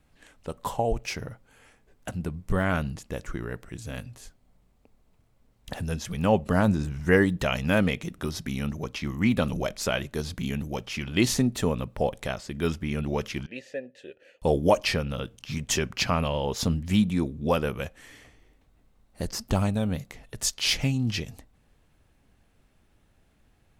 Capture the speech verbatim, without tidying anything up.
the culture, and the brand that we represent. And as we know, brand is very dynamic. It goes beyond what you read on the website. It goes beyond what you listen to on a podcast. It goes beyond what you listen to or watch on a YouTube channel or some video, whatever. It's dynamic. It's changing.